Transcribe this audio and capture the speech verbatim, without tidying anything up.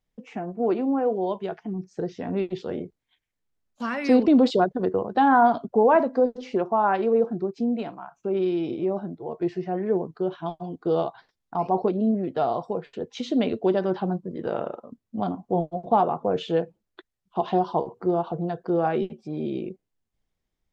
全部，因为我比较看重词的旋律，所以华语我其实并不是喜欢特别多。当然，国外的歌曲的话，因为有很多经典嘛，所以也有很多，比如说像日文歌、韩文歌，然后包括英语的，或者是其实每个国家都有他们自己的文文化吧，或者是好还有好歌、好听的歌啊，以及